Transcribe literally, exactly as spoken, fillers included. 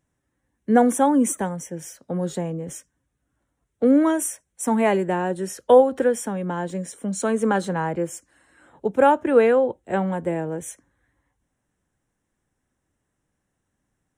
não são instâncias homogêneas. Umas são realidades, outras são imagens, funções imaginárias. O próprio eu é uma delas.